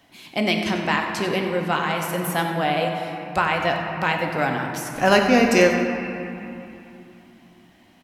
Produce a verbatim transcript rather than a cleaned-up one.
and then come back to and revised in some way by the by the grown-ups. I like the idea of